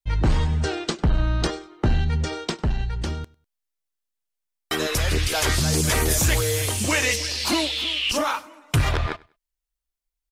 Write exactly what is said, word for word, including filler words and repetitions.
Sick with it, group drop.